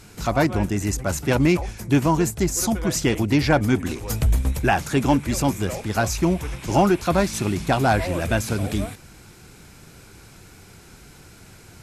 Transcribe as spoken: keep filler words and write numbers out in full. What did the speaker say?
travaillent dans des espaces fermés, devant rester sans poussière ou déjà meublés. La très grande puissance d'aspiration rend le travail sur les carrelages et la maçonnerie